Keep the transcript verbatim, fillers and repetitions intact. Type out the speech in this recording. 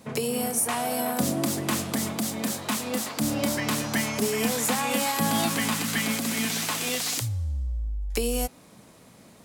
Be as I am. Be as I am. Be